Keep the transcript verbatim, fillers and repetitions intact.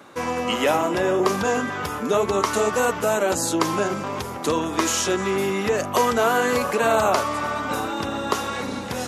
Ja ne umem, mnogo toga da razumem, to više nije onaj grad.